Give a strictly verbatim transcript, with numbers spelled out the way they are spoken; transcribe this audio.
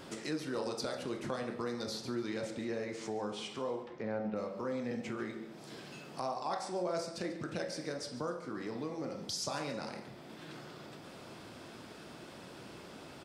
Israel that's actually trying to bring this through the F D A for stroke and uh, brain injury. Uh, oxaloacetate protects against mercury, aluminum, cyanide.